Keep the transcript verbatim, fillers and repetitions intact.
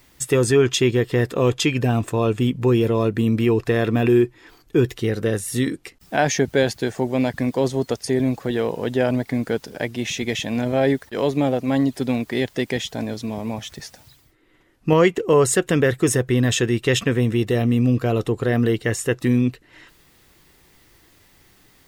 A zöldségeket a Csikdánfalvi Bolyér Albin biotermelő, őt kérdezzük. Első perctől fogva nekünk az volt a célunk, hogy a, a gyermekünket egészségesen neveljük. Az mellett mennyit tudunk értékesíteni, az már most tiszta. Majd a szeptember közepén esedékes növényvédelmi munkálatokra emlékeztetünk.